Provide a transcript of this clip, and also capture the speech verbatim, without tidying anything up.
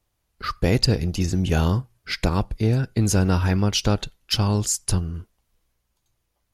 Später in diesem Jahr starb er in seiner Heimatstadt Charleston.